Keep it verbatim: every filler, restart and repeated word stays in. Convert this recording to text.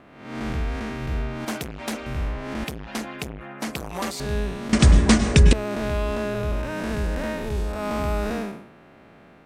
¿Cómo así?